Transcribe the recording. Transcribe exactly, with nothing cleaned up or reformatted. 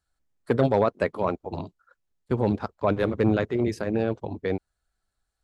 คือต้องบอกว่าแต่ก่อนผมคือผมก่อนจะมาเป็น writing designer ผมเป็น